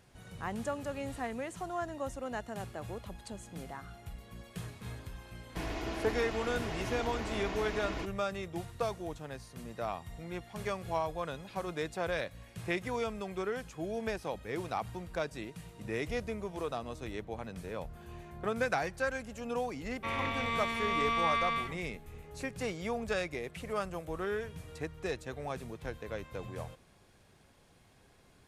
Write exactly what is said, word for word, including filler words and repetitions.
안정적인 삶을 선호하는 것으로 나타났다고 덧붙였습니다. 세계일보는 미세먼지 예보에 대한 불만이 높다고 전했습니다. 국립환경과학원은 하루 네 차례 대기오염 농도를 좋음에서 매우 나쁨까지 네 개 등급으로 나눠서 예보하는데요. 그런데 날짜를 기준으로 일평균값을 예보하다 보니 실제 이용자에게 필요한 정보를 제때 제공하지 못할 때가 있다고요.